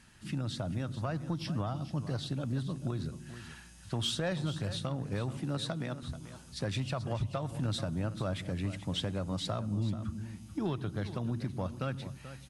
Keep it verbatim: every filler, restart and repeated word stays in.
financiamento vai continuar acontecendo a mesma coisa. Então, o cerne da questão é o financiamento. Se a gente abortar o financiamento, eu acho que a gente consegue avançar muito. E outra questão muito importante